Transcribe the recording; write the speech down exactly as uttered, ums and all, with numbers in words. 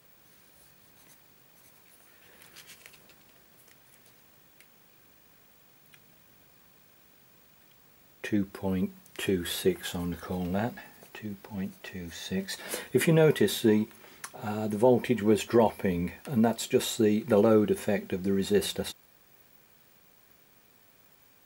two point two six, I'm going to call that two point two six. If you notice, the uh, the voltage was dropping, and that's just the the load effect of the resistor.